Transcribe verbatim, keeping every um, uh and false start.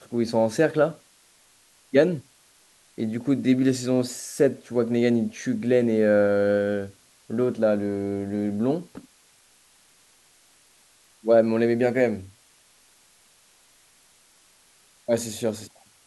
où ils sont en cercle là, Negan. Et du coup, début de la saison sept tu vois que Negan il tue Glenn et euh, l'autre là, le, le blond. Ouais, mais on l'aimait bien quand même. Ouais, c'est sûr, c'est sûr.